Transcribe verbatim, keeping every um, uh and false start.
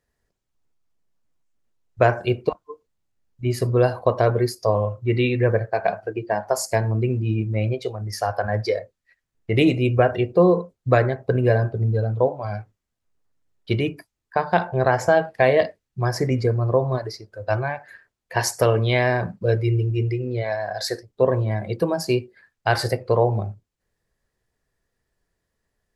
Bath itu di sebelah kota Bristol. Jadi daripada kakak pergi ke atas kan, mending di mainnya cuma di selatan aja. Jadi di Bath itu banyak peninggalan-peninggalan Roma. Jadi kakak ngerasa kayak masih di zaman Roma di situ karena kastelnya, eh, dinding-dindingnya, arsitekturnya itu masih arsitektur Roma.